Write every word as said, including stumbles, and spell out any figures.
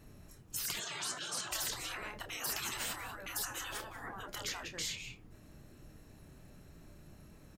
Scholars also describe the basket of fruit as a metaphor of the church.